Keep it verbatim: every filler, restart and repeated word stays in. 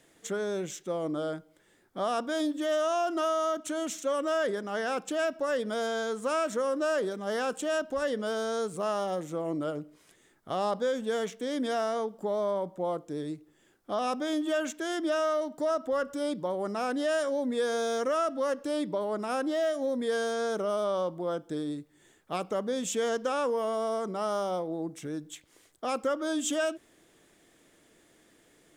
czyszczone. A będzie ono czyszczone, no ja cię pojmę za żonę, no ja cię pojmę za żonę. A będziesz ty miał kłopoty, a będziesz ty miał kłopoty, bo ona nie umie roboty, bo ona nie umie roboty. A to by się dało nauczyć, a to by się